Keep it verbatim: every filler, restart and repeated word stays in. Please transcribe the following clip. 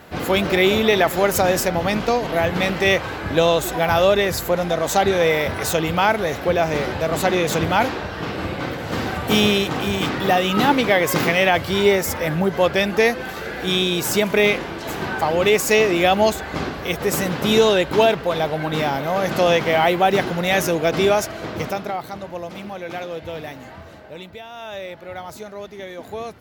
Fue increíble la fuerza de ese momento, realmente los ganadores fueron de Rosario de Solimar, de escuelas de, de Rosario y de Solimar. Y, y la dinámica que se genera aquí es, es muy potente y siempre favorece, digamos, este sentido de cuerpo en la comunidad, ¿no? Esto de que hay varias comunidades educativas que están trabajando por lo mismo a lo largo de todo el año. La Olimpiada de Programación Robótica y Videojuegos